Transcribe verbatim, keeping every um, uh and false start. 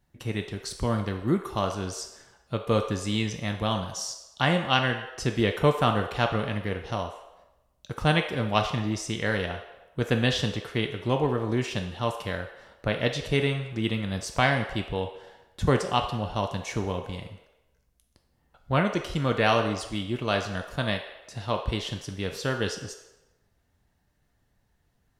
dedicated to exploring the root causes of both disease and wellness. I am honored to be a co-founder of Capital Integrative Health, a clinic in Washington, D C area with a mission to create a global revolution in healthcare by educating, leading, and inspiring people towards optimal health and true well-being. One of the key modalities we utilize in our clinic to help patients and be of service is